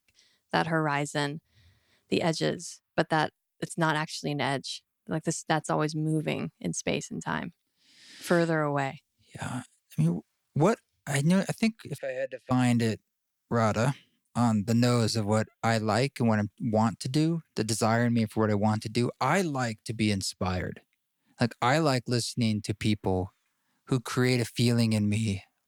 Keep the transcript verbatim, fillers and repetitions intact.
that horizon, the edges, but that it's not actually an edge. Like this, that's always moving in space and time, further away. Yeah. I mean, what I know, I think if I had to find it, Radha, on the nose of what I like and what I want to do, the desire in me for what I want to do, I like to be inspired. Like I like listening to people who create a feeling in me